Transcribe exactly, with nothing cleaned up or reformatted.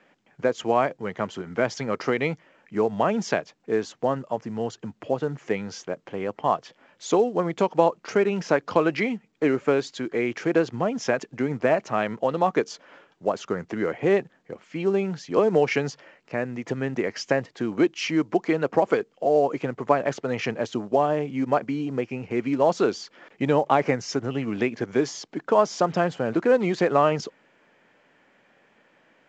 That's why when it comes to investing or trading, your mindset is one of the most important things that play a part. So when we talk about trading psychology, it refers to a trader's mindset during their time on the markets. What's going through your head, your feelings, your emotions can determine the extent to which you book in a profit, or it can provide an explanation as to why you might be making heavy losses. You know, I can certainly relate to this because sometimes when I look at the news headlines